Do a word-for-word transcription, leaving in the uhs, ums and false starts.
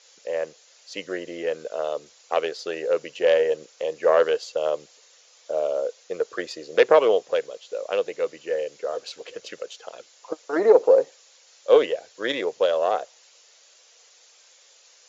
and C. Greedy and um, obviously O B J and, and Jarvis um, uh, in the preseason. They probably won't play much, though. I don't think O B J and Jarvis will get too much time. Greedy will play. Oh, yeah. Greedy will play a lot.